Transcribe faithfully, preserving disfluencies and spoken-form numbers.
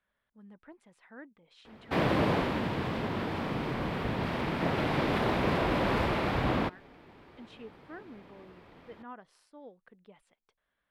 When the princess heard this, she turned and she had firmly believed that not a soul could guess it.